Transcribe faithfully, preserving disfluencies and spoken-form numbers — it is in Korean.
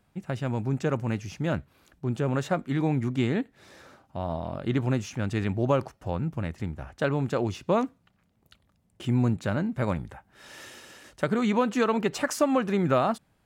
다시 한번 문자로 보내주시면 문자번호 샵 일공육일 어, 이리 보내주시면 저희들이 모바일 쿠폰 보내드립니다. 짧은 문자 오십 원, 긴 문자는 백 원입니다. 자, 그리고 이번 주 여러분께 책 선물 드립니다.